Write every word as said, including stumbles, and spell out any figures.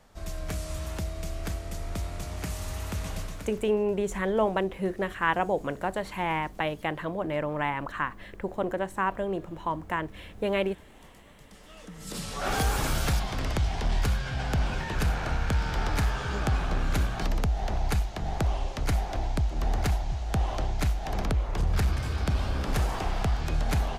จริงๆดิฉันลงบันทึกนะคะระบบมันก็จะแชร์ไปกันทั้งหมดในโรงแรมค่ะทุกคนก็จะทราบเรื่องนี้พร้อมๆกันยังไงดี